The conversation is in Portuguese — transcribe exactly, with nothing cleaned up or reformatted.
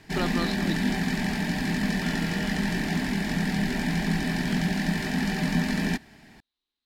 Para a próxima aqui.